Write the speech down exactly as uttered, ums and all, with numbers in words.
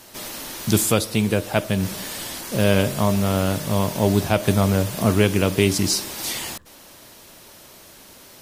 the first thing that happened uh, on uh, or, or would happen on a, on a regular basis.